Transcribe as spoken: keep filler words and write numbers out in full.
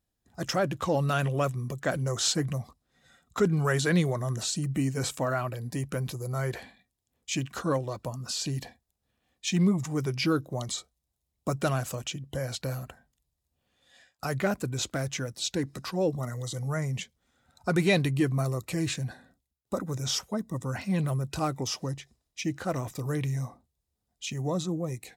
I tried to call nine eleven but got no signal. Couldn't raise anyone on the C B this far out and deep into the night. She'd curled up on the seat. She moved with a jerk once, but then I thought she'd passed out. I got the dispatcher at the State Patrol when I was in range. I began to give my location, but with a swipe of her hand on the toggle switch, she cut off the radio. She was awake.